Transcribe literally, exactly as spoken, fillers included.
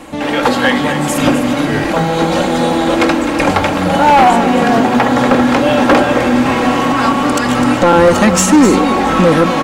ไปแท็กซี่นะครับ